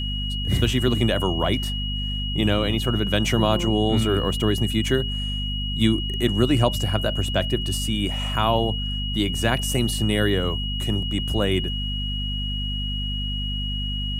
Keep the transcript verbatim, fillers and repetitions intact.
especially if you're looking to ever write, you know, any sort of adventure modules mm-hmm. or, or stories in the future, you it really helps to have that perspective to see how the exact same scenario can be played